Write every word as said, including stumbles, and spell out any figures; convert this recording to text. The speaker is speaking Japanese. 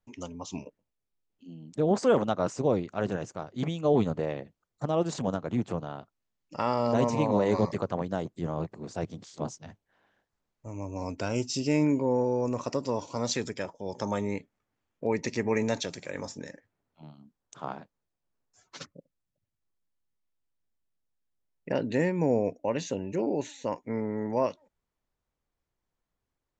なりますもん。うん、で、オーストラリアもなんかすごい、あれじゃないですか、移民が多いので、必ずしもなんか流暢な、第一言語が英語っていう方もいないっていうのは結構最近聞きますね。まあまあまあ、第一言語の方と話してるときは、こう、たまに置いてけぼりになっちゃうときありますね。うん。はい。いや、でも、あれですよね、りょうさんは、